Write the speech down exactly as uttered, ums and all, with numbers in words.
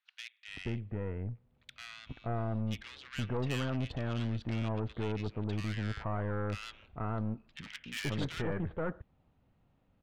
big day. Um, he goes around the town and he's doing all this good with the ladies in the tire. Um, if, you, if you start